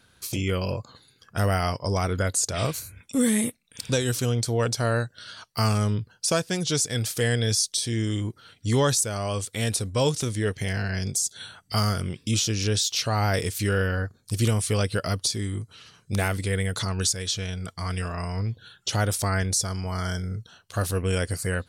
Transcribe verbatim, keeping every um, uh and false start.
feel about a lot of that stuff. Right. That you're feeling towards her. Um, so I think just in fairness to yourself and to both of your parents, um, you should just try, if you're, if you don't feel like you're up to navigating a conversation on your own, try to find someone, preferably like a therapist